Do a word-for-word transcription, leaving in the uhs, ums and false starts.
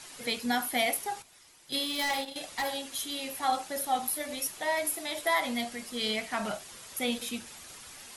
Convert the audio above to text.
feito na festa. E aí a gente fala com o pessoal do serviço para eles também ajudarem, né? Porque acaba, se a gente